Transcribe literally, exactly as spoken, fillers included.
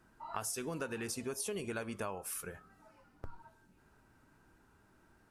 a seconda delle situazioni che la vita offre.